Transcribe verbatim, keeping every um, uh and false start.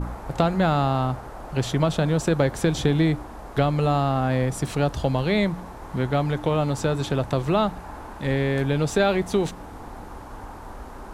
נתן מהרשימה שאני עושה באקסל שלי גם לספריית חומרים וגם לכל הנושא הזה של הטבלה, לנושא הריצוף.